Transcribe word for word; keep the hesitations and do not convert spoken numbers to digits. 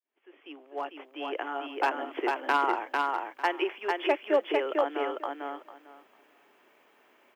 to see what the um, balances are. are. And if you and check if you your check bill your on, bill a, on a